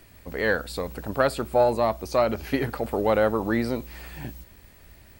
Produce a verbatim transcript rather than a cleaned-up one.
of air. So if the compressor falls off the side of the vehicle for whatever reason,